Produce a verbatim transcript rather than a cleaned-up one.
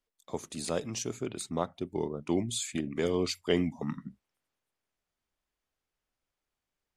Auf die Seitenschiffe des Magdeburger Doms fielen mehrere Sprengbomben.